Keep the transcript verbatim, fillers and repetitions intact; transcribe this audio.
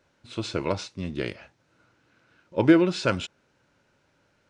co se vlastně děje. Objevil jsem